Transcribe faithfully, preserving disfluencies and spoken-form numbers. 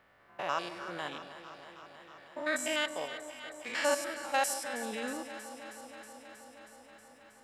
For example, because of the question you